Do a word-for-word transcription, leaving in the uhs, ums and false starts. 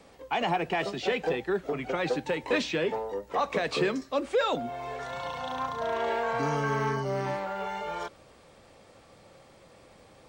I know how to catch the shake taker when he tries to take this shake. I'll catch him on film.